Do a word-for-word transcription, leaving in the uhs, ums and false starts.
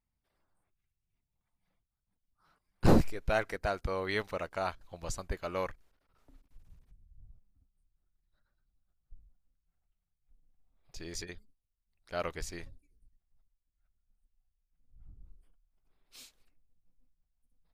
¿Qué tal? ¿Qué tal? ¿Todo bien por acá? Con bastante calor. Sí, sí, claro que sí.